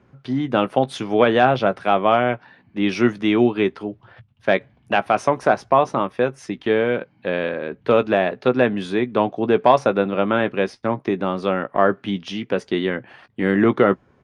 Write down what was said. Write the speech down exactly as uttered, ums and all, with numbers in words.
puis dans le fond, tu voyages à travers des jeux vidéo rétro. Fait que la façon que ça se passe, en fait, c'est que euh, tu as de la, t'as de la musique. Donc, au départ, ça donne vraiment l'impression que tu es dans un R P G parce qu'il y a un, il y a un look un